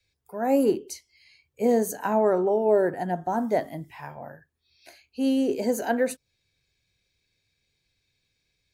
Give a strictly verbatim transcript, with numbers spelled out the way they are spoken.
Great is our Lord and abundant in power. He has understood